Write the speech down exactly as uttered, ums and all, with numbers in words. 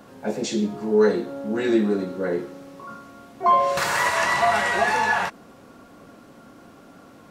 I think she'll be great. Really, really great.